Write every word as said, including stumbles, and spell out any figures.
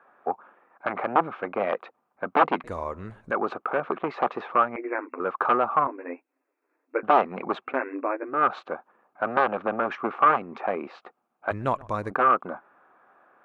and can never forget a bedded garden that was a perfectly satisfying example of colour harmony. But then it was planned by the master, a man of the most refined taste, and not by the gardener.